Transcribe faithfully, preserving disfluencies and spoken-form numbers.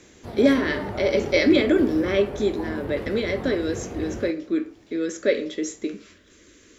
Yeah, I, I I mean I don't like it lah but I mean I thought it was it was quite good it was quite interesting